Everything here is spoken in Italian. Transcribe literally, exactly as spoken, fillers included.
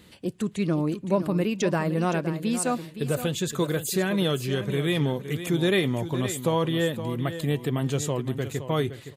E tutti noi. Tutti Buon pomeriggio noi. da Eleonora Belviso e da Francesco Graziani. Oggi apriremo e chiuderemo con storie di macchinette mangiasoldi, perché poi